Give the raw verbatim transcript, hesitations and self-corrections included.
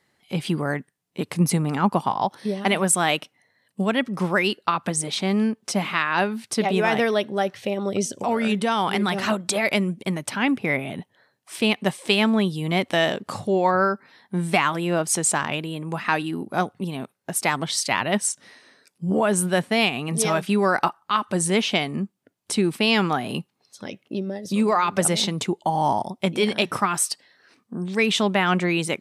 if you were consuming alcohol. Yeah. And it was like, what a great opposition to have to yeah, be you like, either like like families or, or you don't. And like, don't. How dare, in, in the time period, fam- the family unit, the core value of society and how you, uh, you know, establish status was the thing. And yeah. so if you were uh, opposition to family, it's like you might as well you were opposition double. To all. It yeah. didn't, it crossed racial boundaries. It